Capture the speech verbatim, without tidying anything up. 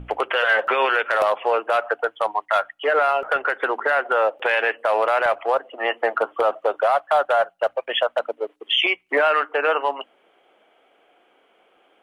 făcută găurile care au fost date pentru a monta schela. Încă se lucrează pe restaurarea porții, nu este încă gata, dar se apropie și asta către sfârșit. Iar ulterior vom